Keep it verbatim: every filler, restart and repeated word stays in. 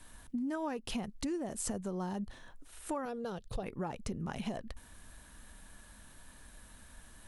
"No, I can't do that," said the lad, "for I'm not quite right in my head."